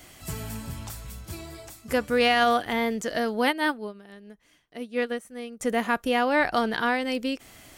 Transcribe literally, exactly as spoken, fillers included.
Gabrielle and uh, When a Woman. Uh, you're listening to the Happy Hour on R N A B.